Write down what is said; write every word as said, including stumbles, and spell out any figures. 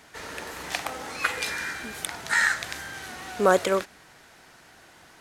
Motor